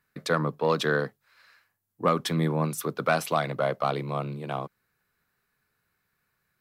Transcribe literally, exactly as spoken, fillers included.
Dermot Bulger wrote to me once with the best line about Ballymun, you know.